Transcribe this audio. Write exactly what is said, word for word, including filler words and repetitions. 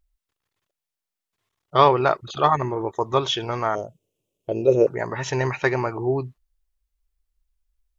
اه لا بصراحة انا ما بفضلش ان انا هندسة، يعني بحس ان هي محتاجة مجهود.